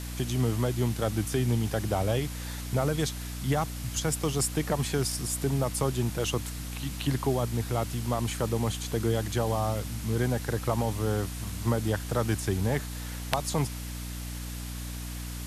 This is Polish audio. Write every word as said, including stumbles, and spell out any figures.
siedzimy w medium tradycyjnym i tak dalej. No ale wiesz, ja przez to, że stykam się z, z tym na co dzień też od ki- kilku ładnych lat i mam świadomość tego, jak działa rynek reklamowy w mediach tradycyjnych, patrząc